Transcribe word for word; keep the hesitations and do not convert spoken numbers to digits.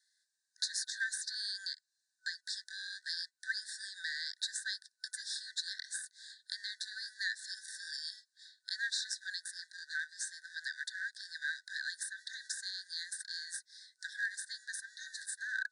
just trusting, like, people they briefly met, just, like, it's a huge yes, and they're doing that faithfully, and that's just one example, obviously the one that we're talking about, but, like, sometimes saying yes is the hardest thing, but sometimes it's not.